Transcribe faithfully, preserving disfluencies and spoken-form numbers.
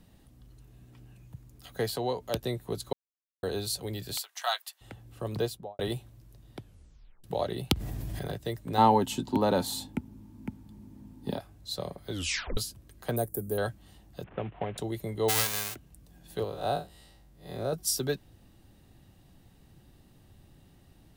Okay, so what I think what's going on here is we need to subtract from this body, body, and I think now it should let us, yeah, so it was connected there at some point, so we can go in and fill that, and that's a bit